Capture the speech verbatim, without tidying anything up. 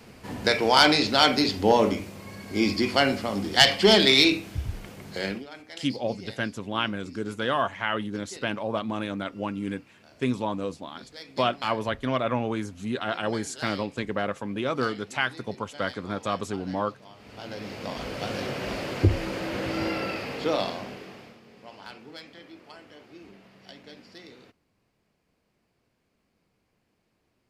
That one is not this body. He is different from this. Actually, uh, keep all the defensive linemen as good as they are. How are you going to spend all that money on that one unit? Things along those lines. But I was like, you know what? I don't always view, I, I always kind of don't think about it from the other, the tactical perspective, and that's obviously what Mark. So, from argumentative point of view, I can say